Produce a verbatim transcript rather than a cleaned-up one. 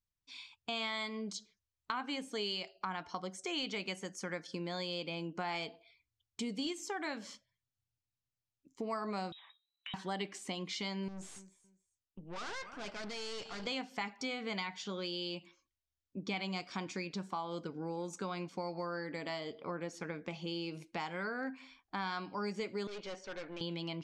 And obviously on a public stage, I guess it's sort of humiliating, but do these sort of form of athletic sanctions work? Like, are they, are they effective in actually getting a country to follow the rules going forward, or to, or to sort of behave better? Um, or is it really just sort of naming and